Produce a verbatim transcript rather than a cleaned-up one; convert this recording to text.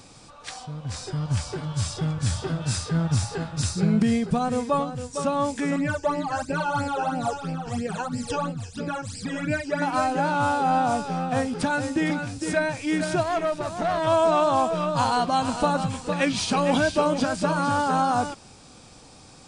بی‌پروا ساقی با ادب بی همچون دستگیره عرب ای تندی سه ایثار و وفا ابوالفضل ای شاه با جزد